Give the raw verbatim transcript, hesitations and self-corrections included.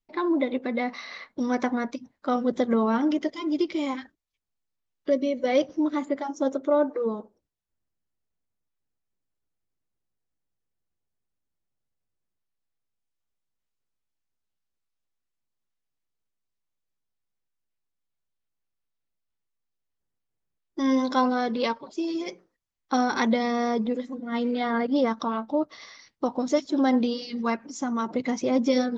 kamu daripada ngotak-ngatik komputer doang gitu kan. Jadi kayak lebih baik menghasilkan suatu produk. Hmm, kalau di aku sih eh, ada jurusan lainnya lagi ya. Kalau aku fokusnya cuma di web sama aplikasi aja,